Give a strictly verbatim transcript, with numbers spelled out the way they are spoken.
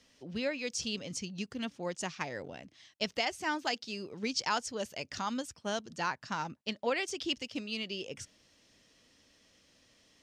We're your team until you can afford to hire one. If that sounds like you, reach out to us at commas club dot com in order to keep the community exclusive.